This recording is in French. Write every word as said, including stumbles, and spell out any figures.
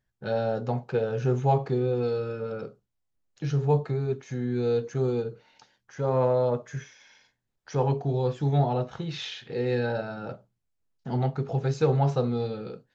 Euh, donc, euh, je vois que, euh, je vois que tu, euh, tu, euh, tu as, tu, tu as recours souvent à la triche et euh, en tant que professeur, moi, ça me,